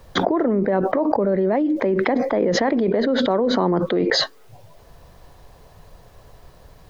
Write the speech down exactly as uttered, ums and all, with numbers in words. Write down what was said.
Kurm peab prokuröri väiteid käte ja särgi pesust arusaamatuiks.